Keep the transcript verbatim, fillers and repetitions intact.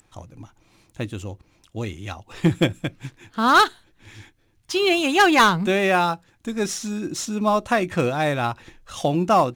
好的嘛，他就说我也要啊，金人也要养？对呀、啊，这个狮狮猫太可爱啦，红到